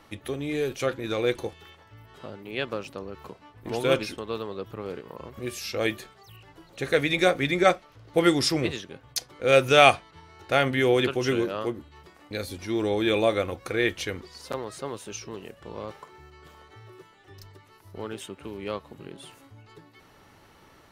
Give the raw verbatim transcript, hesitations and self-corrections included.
I to nije čak ni daleko. Pa nije baš daleko. Mogli bismo da odemo da proverimo. Misliš, ajde. Čekaj, vidim ga, vidim ga. Pobjegu u šumu. Vidiš ga? Da. Tajem bio ovdje pobjegu. Ja se Đuro ovdje lagano krećem. Samo, samo se šunje, polako. Oni su tu jako blizu.